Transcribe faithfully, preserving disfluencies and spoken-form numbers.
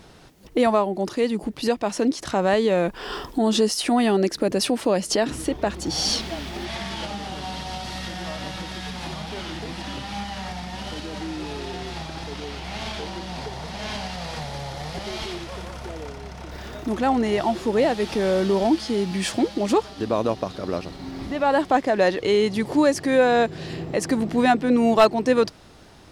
Et on va rencontrer du coup plusieurs personnes qui travaillent euh, en gestion et en exploitation forestière. C'est parti. Donc là, on est en forêt avec euh, Laurent qui est bûcheron. Bonjour. Débardeur par câblage. Débardeur par câblage. Et du coup, est-ce que, euh, est-ce que vous pouvez un peu nous raconter votre